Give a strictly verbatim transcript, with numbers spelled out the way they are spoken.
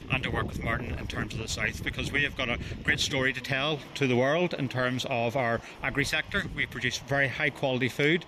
and to work with Martin in terms of the south, because we have got a great story to tell to the world in terms of our agri sector. We produce very high quality food